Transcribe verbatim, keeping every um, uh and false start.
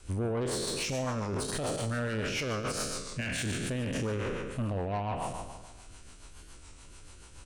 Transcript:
voice shorn of its customary assurance, answered faintly from the loft.